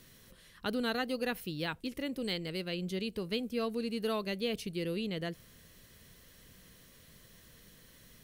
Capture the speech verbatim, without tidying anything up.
Ad una radiografia, il trentunenne aveva ingerito venti ovuli di droga, dieci di eroina ed altri